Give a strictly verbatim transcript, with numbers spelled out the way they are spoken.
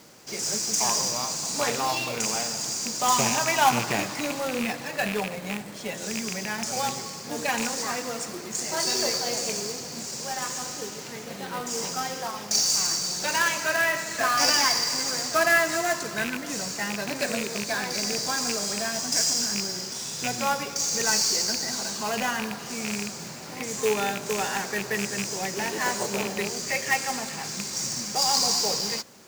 อ๋อว่าไม่ลองมือไว้ถูกต้องถ้าไม่ลองคือมือเนี่ยถ้าเกิดโยงอย่างเงี้ยเขียนแล้วอยู่ไม่ได้เพราะว่าผู้การต้องใช้เบอร์ศูนย์พิเศษเพราะที่หนูเคยเห็นเวลาเขาถือมันก็จะเอานิ้วก้อยรองในขาก็ได้ก็ได้ก็ได้ก็ได้เพราะว่าจุดนั้นมันไม่อยู่ตรงกลางแต่ถ้าเกิดมันอยู่ตรงกลางอย่างนิ้วก้อยมันลงไม่ได้ต้องใช้ข้างานมือแล้วก็เวลาเขียนต้องใช้ฮอลดานคือคือตัวตัวอ่าเป็นเป็นเป็นตัวแรกค่ะผมคล้ายๆกรรมฐานต้องเอามาฝน